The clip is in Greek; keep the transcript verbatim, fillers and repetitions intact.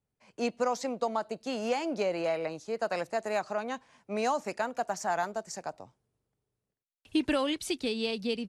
Οι προσυμπτωματικοί, οι έγκαιροι έλεγχοι τα τελευταία τρία χρόνια μειώθηκαν κατά σαράντα τοις εκατό. Η πρόληψη και η έγκαιρη